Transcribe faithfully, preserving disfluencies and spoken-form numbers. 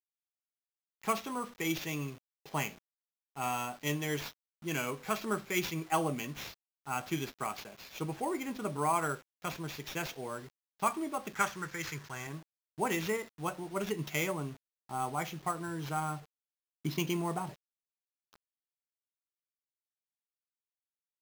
customer-facing plan. Uh, and there's, you know, customer-facing elements uh, to this process. So before we get into the broader customer success org, talk to me about the customer-facing plan. What is it? What what does it entail? And uh, why should partners uh, be thinking more about it?